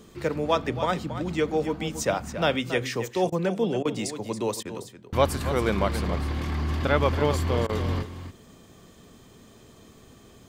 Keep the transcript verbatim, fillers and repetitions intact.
кермувати багі будь-якого бійця, навіть якщо в того не було водійського досвіду. двадцять хвилин максимум. Треба просто